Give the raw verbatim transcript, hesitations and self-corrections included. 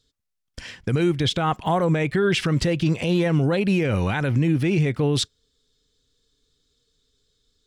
The move to stop automakers from taking A M radio out of new vehicles